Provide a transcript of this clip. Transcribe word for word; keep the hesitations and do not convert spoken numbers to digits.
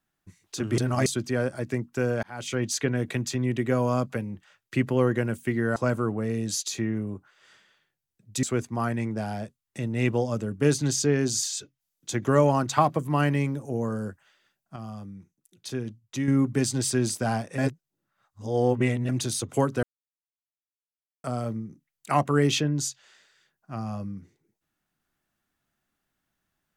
To be honest with you, I think the hash rate's going to continue to go up, and people are going to figure out clever ways to do with mining that enable other businesses to grow on top of mining, or um, to do businesses that will be in them to support their um, operations. Um,